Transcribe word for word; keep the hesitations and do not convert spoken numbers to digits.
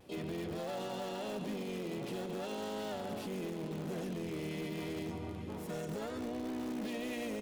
ببابك باكٍ ذليل فذنبي